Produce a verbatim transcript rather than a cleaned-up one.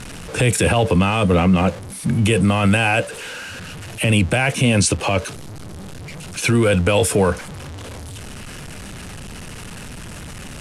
Takes to help him out, but I'm not getting on that. And he backhands the puck through Ed Belfour.